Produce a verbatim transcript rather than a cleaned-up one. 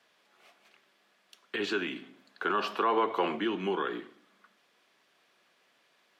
És a dir, que no es troba com Bill Murray.